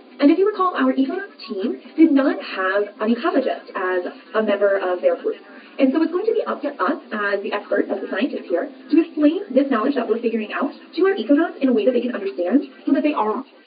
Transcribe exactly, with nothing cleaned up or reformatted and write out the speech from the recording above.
And if you recall, our Equinox team did not have an ecologist as a member of their group. And so it's going to be up to us as the experts, as the scientists here, to explain this knowledge that we're figuring out to our Econauts in a way that they can understand so that they are